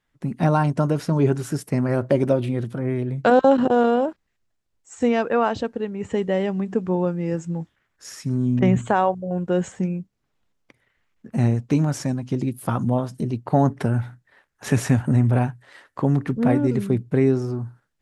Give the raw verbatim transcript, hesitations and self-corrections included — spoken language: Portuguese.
Tem- É lá, então deve ser um erro do sistema. Ela pega e dá o dinheiro pra ele. Aham. Sim, eu eu acho a premissa, a ideia muito boa mesmo. Sim. Pensar o mundo assim. É, tem uma cena que ele famoso, ele conta, não sei se você vai lembrar, como que o pai dele foi Hum, preso.